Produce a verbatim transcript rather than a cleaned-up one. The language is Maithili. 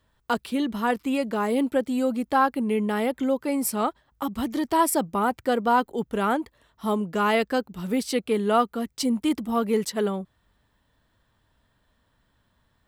अखिल भारतीय गायन प्रतियोगिताक निर्णायक लोकनिसँ अभद्रतासँ बात करबाक उपरान्त हम गायकक भविष्यकेँ लय कऽ चिन्तित भऽ गेल छलहुँ।